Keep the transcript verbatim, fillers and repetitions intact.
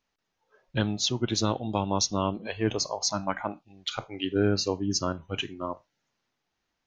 Im Zuge dieser Umbaumaßnahmen erhielt es auch seinen markanten Treppengiebel sowie seinen heutigen Namen.